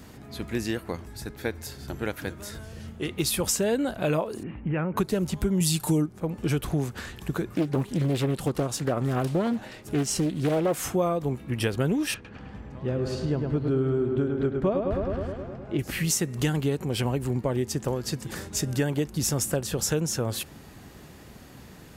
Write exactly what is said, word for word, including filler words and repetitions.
ce plaisir, quoi, cette fête, c'est un peu la fête. Et, et sur scène, alors il y a un côté un petit peu musical, je trouve. Donc Il n'est jamais trop tard, c'est le dernier album, et c'est il y a à la fois donc du jazz manouche, il y a aussi un peu de, de, de pop, et puis cette guinguette. Moi, j'aimerais que vous me parliez de cette, cette, cette guinguette qui s'installe sur scène. C'est un